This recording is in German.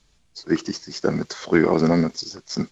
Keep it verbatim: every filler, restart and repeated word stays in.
Es ist wichtig, sich damit früh auseinanderzusetzen.